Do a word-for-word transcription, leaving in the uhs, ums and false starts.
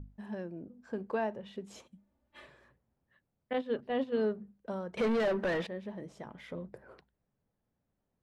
很很怪的事情。但是但是呃，天津人本身是很享受的。